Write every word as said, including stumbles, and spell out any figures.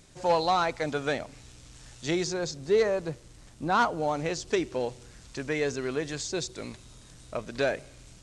for like unto them. Jesus did not want his people to be as the religious system of the day.